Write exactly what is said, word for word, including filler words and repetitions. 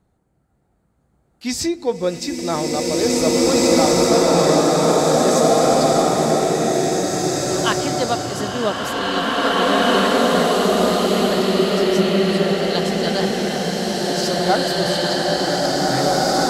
किसी को वंचित ना होना पड़े, सबको इसका अवसर आखिर जब आप एस एस बी वापस सरकार